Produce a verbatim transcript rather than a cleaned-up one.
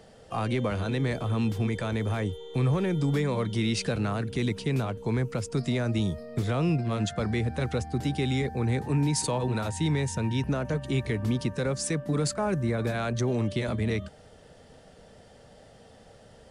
आगे बढ़ाने में अहम भूमिका निभाई। उन्होंने दुबे और गिरीश कर्नाड के लिखे नाटकों में प्रस्तुतियां दी। रंगमंच पर बेहतर प्रस्तुति के लिए उन्हें उन्नीस सौ उनासी में संगीत नाटक एकेडमी की तरफ से पुरस्कार दिया गया, जो उनके अभिनय